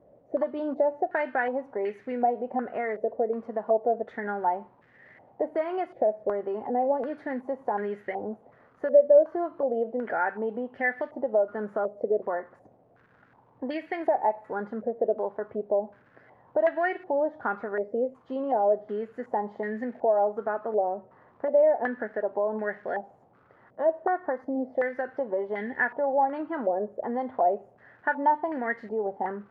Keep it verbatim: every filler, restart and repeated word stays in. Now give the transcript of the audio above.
so that being justified by his grace, we might become heirs according to the hope of eternal life. The saying is trustworthy, and I want you to insist on these things, so that those who have believed in God may be careful to devote themselves to good works. These things are excellent and profitable for people. But avoid foolish controversies, genealogies, dissensions, and quarrels about the law, for they are unprofitable and worthless. As for a person who stirs up division, after warning him once and then twice, have nothing more to do with him,